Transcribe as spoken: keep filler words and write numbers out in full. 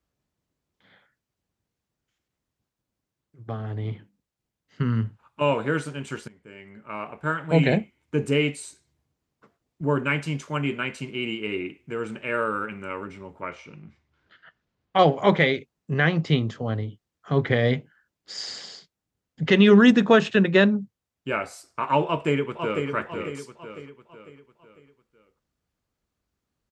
Bonnie. Hmm. Oh, here's an interesting thing. Uh, apparently, Okay. the dates were nineteen twenty and nineteen eighty-eight. There was an error in the original question. Oh, okay. nineteen twenty. Okay. S- Can you read the question again? Yes, I- I'll update it with the correct dates.